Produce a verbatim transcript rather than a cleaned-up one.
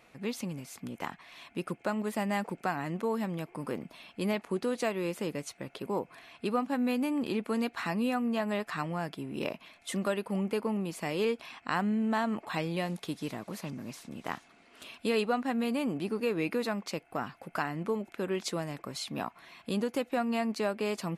을 승인했습니다. 미 국방부 산하 국방안보협력국은 이날 보도자료에서 이같이 밝히고 이번 판매는 일본의 방위 역량을 강화하기 위해 중거리 공대공 미사일 암맘 관련 기기라고 설명했습니다. 이어 이번 판매는 미국의 외교 정책과 국가 안보 목표를 지원할 것이며 인도태평양 지역의 정